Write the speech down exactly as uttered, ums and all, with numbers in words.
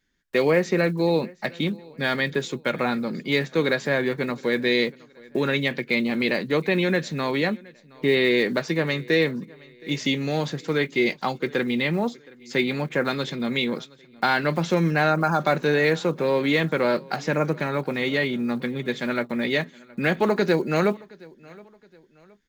Te voy a decir algo aquí, nuevamente súper random. Y esto, gracias a Dios, que no fue de una niña pequeña. Mira, yo tenía una exnovia que básicamente hicimos esto de que, aunque terminemos, seguimos charlando siendo amigos. Ah, no pasó nada más aparte de eso, todo bien, pero ah, hace rato que no hablo con ella y no tengo intención de hablar con ella. No es por lo que te, no lo,